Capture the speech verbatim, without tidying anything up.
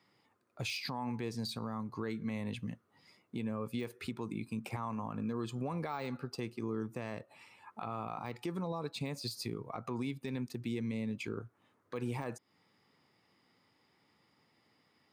a strong business around great management. You know, if you have people that you can count on. And there was one guy in particular that uh, I'd given a lot of chances to. I believed in him to be a manager, but he had